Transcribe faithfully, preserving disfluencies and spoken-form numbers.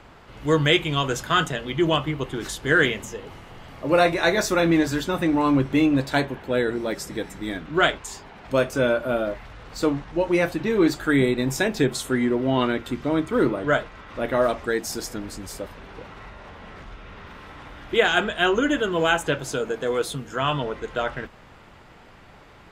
we're making all this content. We do want people to experience it. What I, I guess what I mean is there's nothing wrong with being the type of player who likes to get to the end. Right. But uh, uh, so what we have to do is create incentives for you to want to keep going through, like right. like our upgrade systems and stuff like that. Yeah, I alluded in the last episode that there was some drama with the Doctrine of